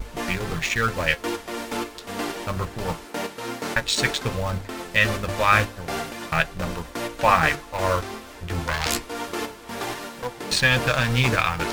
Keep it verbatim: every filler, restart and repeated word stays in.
field or shared by it. Number four, match six to one, and when the five uh, number five are Duran. Santa Anita on its